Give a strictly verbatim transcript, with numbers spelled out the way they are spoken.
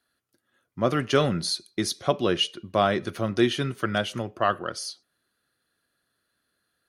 Mother Jones is published by the Foundation for National Progress.